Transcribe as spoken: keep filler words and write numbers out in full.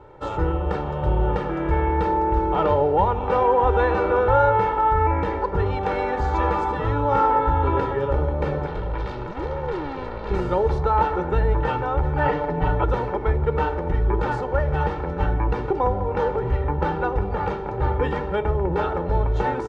I don't want no other love, baby, it's just you I'm thinking of. Don't stop to thinking of me, I don't make a man feel this way. Come on over here, love me, you know what I want you to say.